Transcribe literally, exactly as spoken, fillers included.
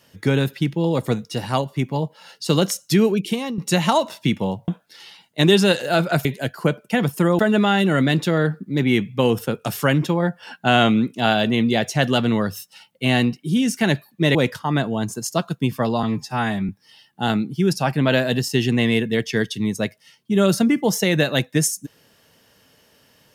good of people or for to help people. So let's do what we can to help people. And there's a, a, a, a quip, kind of a throw friend of mine or a mentor, maybe both, a, a friend-tor, um, uh, named, yeah, Ted Leavenworth. And he's kind of made a comment once that stuck with me for a long time. Um, he was talking about a, a decision they made at their church. And he's like, you know, some people say that like this